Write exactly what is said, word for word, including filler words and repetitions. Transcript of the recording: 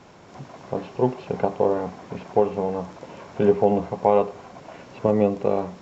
конструкция, которая использована в телефонных аппаратах с момента